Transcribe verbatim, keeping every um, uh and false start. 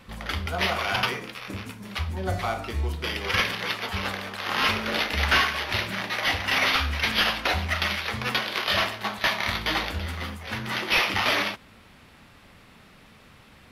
da lavare nella parte posteriore.